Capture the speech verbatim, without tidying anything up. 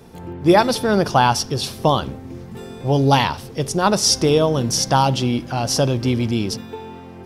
The atmosphere in the class is fun. We'll laugh. It's not a stale and stodgy uh, set of D V Ds.